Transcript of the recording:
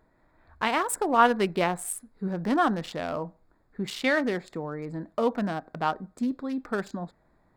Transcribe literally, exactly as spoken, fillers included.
I ask a lot of the guests who have been on the show, who share their stories and open up about deeply personal